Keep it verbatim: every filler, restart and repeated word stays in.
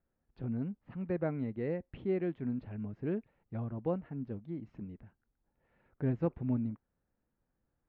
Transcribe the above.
저는 상대방에게 피해를 주는 잘못을 여러 번 한 적이 있습니다. 그래서 부모님